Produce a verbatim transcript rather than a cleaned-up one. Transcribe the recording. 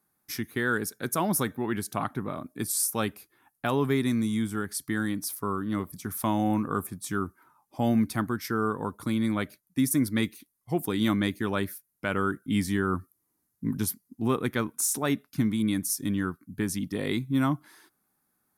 Shakir is, it's almost like what we just talked about. It's just like elevating the user experience for, you know, if it's your phone or if it's your home temperature or cleaning, like these things make, hopefully, you know, make your life better, easier, just like a slight convenience in your busy day, you know?